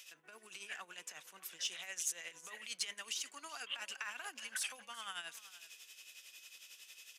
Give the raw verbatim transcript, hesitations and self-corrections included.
بولي او لا تعرفون في الجهاز البولي ديالنا واش تيكونوا بعض الاعراض اللي مصحوبه